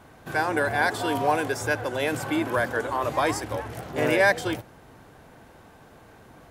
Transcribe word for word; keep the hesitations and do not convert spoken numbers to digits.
Founder actually wanted to set the land speed record on a bicycle, and he actually